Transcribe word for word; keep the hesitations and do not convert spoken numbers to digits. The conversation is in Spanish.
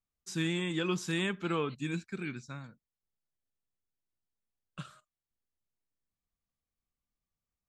Sí, ya lo sé, pero tienes que regresar.